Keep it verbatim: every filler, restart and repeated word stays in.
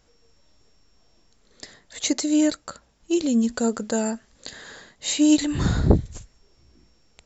в четверг или никогда фильм